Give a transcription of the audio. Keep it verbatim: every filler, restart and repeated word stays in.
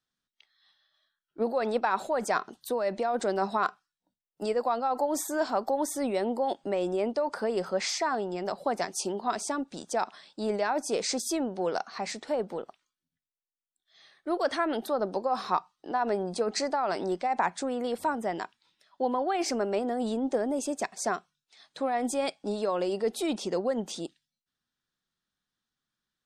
如果你把获奖作为标准的话，你的广告公司和公司员工每年都可以和上一年的获奖情况相比较，以了解是进步了还是退步了。如果他们做得不够好，那么你就知道了你该把注意力放在哪儿。我们为什么没能赢得那些奖项？突然间，你有了一个具体的问题。